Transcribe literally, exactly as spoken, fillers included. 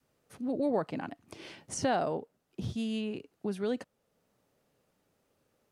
we're working on it. So he was really